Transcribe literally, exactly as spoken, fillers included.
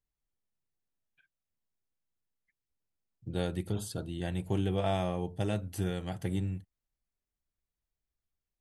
ده دي قصة دي، يعني كل بقى بلد محتاجين.